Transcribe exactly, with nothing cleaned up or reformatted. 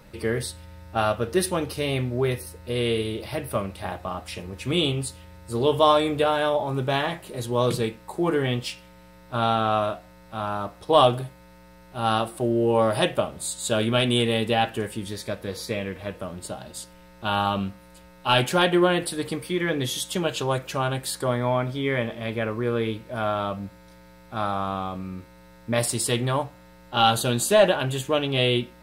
speakers, uh, but this one came with a headphone tap option, which means there's a little volume dial on the back as well as a quarter inch uh, uh, plug uh, for headphones. So you might need an adapter if you've just got the standard headphone size. Um, I tried to run it to the computer, and there's just too much electronics going on here, and I got a really um, um, messy signal. Uh, so instead, I'm just running a